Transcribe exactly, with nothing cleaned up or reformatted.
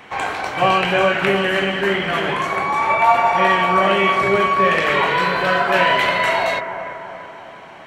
Vaughn Miller Junior in the green helmet. And Ronnie Swifte in the dark bag.